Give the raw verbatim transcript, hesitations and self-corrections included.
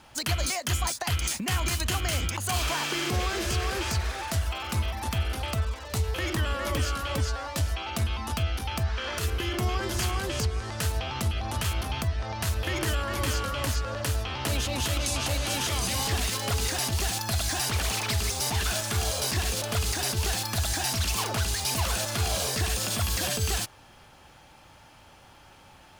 Together, yeah, just like that. Now give it to me. A soul clap. Boys, boys. Hey, girls. Hey, boys, boys. Hey, girls. Shake, shake, shake, shake, shake, shake, shake. Cut, cut, cut, cut. Cut, cut, cut, cut. Cut, cut, cut.